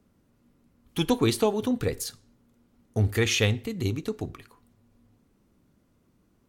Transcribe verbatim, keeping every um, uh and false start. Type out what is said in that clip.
Tutto questo ha avuto un prezzo, un crescente debito pubblico.